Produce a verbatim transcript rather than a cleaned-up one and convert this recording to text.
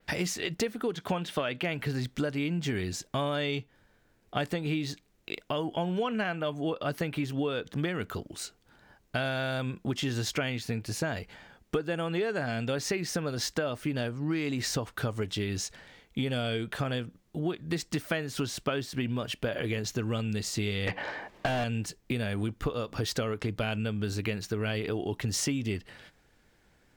It's difficult to quantify, again, because of his bloody injuries. I I think he's... On one hand, I've, I think he's worked miracles, um, which is a strange thing to say. But then on the other hand, I see some of the stuff, you know, really soft coverages, you know, kind of... W- this defence was supposed to be much better against the run this year. And, you know, we put up historically bad numbers against the Raiders, or, or conceded...